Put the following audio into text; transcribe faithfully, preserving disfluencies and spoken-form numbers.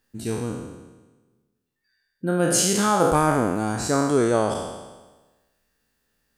结婚。那么其他的八种呢，相对要